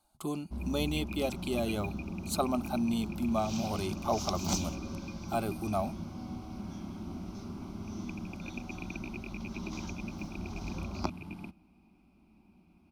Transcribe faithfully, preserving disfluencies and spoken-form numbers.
टुन मैंने प्यार कियायाव सलमान खाननि बिमा महरै फाव खालामदोंमोन आरो उनाव